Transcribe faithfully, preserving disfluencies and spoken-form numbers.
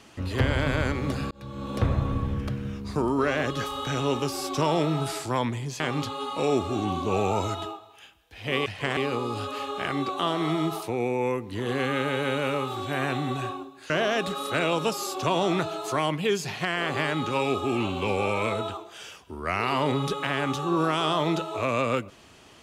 Again. Red fell the stone from his hand. Oh Lord, pale and unforgiven. Red fell the stone from his hand. Oh Lord, round and round again.